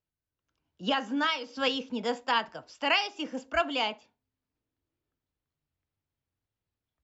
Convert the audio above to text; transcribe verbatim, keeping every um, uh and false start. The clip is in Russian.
Я знаю своих недостатков, стараюсь их исправлять.